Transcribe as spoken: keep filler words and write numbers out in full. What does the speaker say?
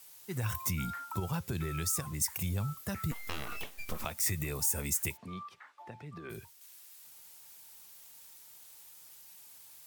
Et Darty. Pour appeler le service client, tapez un. Pour accéder au service technique, tapez deux.